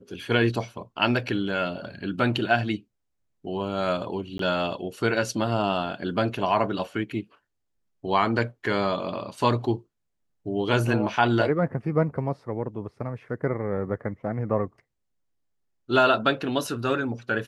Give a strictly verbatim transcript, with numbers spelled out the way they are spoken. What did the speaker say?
الفرقه دي تحفه. عندك ال- البنك الاهلي و... وال... وفرقه اسمها البنك العربي الافريقي، وعندك آه، فاركو وغزل هو المحله. تقريبا كان في بنك مصر برضو، بس انا مش فاكر ده كان في انهي درجة. لا لا، بنك المصري في دوري المحترفين.